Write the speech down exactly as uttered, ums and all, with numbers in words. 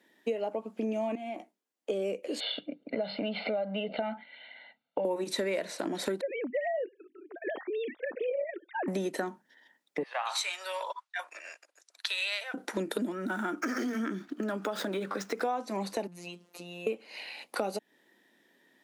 dire la propria opinione e la sinistra la dita o viceversa, ma solitamente la dita. Esatto. Dicendo che appunto non, non possono dire queste cose, devono star zitti, cosa